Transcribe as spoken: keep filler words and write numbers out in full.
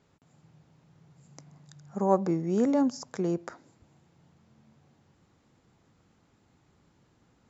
робби уильямс клип